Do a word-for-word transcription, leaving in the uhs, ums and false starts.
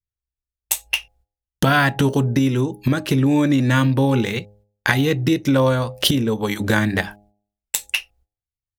Bar tuko odilo ma kilwongo ni Namboole aye dit loyo ki i lobo Uganda.